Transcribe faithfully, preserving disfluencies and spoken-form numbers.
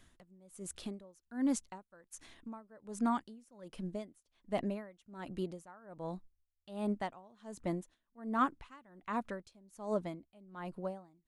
of Missus Kendall's earnest efforts, Margaret was not easily convinced that marriage might be desirable, and that all husbands were not patterned after Tim Sullivan and Mike Whalen.